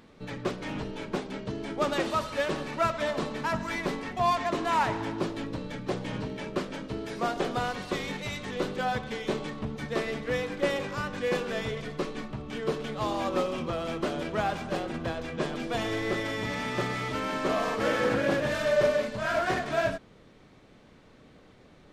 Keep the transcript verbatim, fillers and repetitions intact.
Well, they bust him, grabbing every fork and knife. Munch, munchy, eating turkey, stay drinking until late, puking all over the grass and that's their fate. So here it is, Merry Christmas.